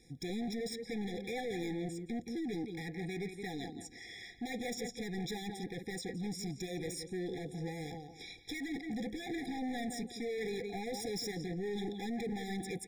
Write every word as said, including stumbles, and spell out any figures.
dangerous criminal aliens, including aggravated felons. My guest is Kevin Johnson, professor at U C Davis School of Law. Kevin, the Department of Homeland Security also said the ruling undermines its